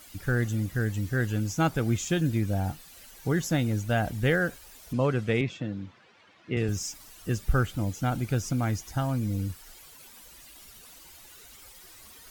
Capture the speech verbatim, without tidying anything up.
encouraging, encouraging, encouraging. It's not that we shouldn't do that. What you're saying is that their motivation is is personal. It's not because somebody's telling me.